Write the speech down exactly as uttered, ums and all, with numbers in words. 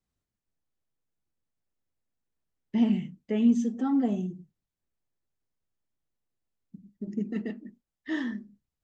É, tem isso também.